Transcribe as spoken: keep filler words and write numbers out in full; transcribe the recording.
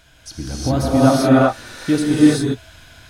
고맙습니다. 고맙습니다.